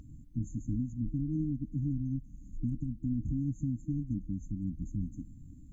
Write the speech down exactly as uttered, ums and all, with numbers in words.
El socialismo peruano ha recorrido la cartografía esencial del pensamiento sánchez.